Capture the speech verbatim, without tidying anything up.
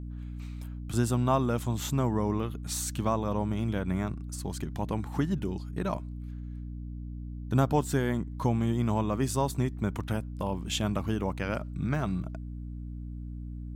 Precis som Nalle från Snowroller skvallrade om i inledningen så ska vi prata om skidor idag. Den här poddserien kommer ju innehålla vissa avsnitt med porträtt av kända skidåkare, men